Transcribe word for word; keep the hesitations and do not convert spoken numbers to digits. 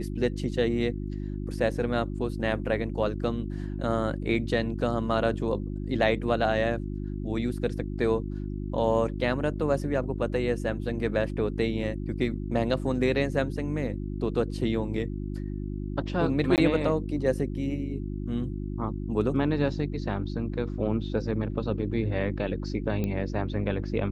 Display अच्छी चाहिए। Processor में आपको स्नैपड्रैगन क्वालकॉम एट जेन का हमारा जो अब इलाइट वाला आया है वो यूज़ कर सकते हो। और कैमरा तो वैसे भी आपको पता ही है सैमसंग के बेस्ट होते ही हैं, क्योंकि महंगा फ़ोन ले रहे हैं सैमसंग में तो तो अच्छे ही होंगे। अच्छा, तो मेरे को ये मैंने बताओ कि जैसे कि हम्म हाँ बोलो। मैंने जैसे कि सैमसंग के फ़ोन्स, जैसे मेरे पास अभी भी है गैलेक्सी का ही है, सैमसंग गैलेक्सी एम